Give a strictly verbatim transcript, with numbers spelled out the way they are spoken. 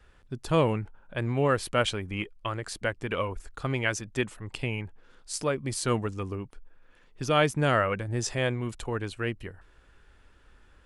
The tone, and more especially the unexpected oath, coming as it did from Kane, slightly sobered the Loop. His eyes narrowed, and his hand moved toward his rapier.